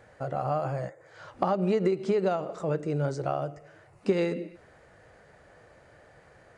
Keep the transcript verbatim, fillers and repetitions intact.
रहा है। आप ये देखिएगा ख़वातीन हज़रात कि